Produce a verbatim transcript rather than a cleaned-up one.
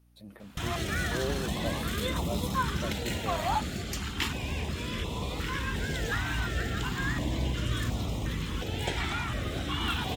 and completely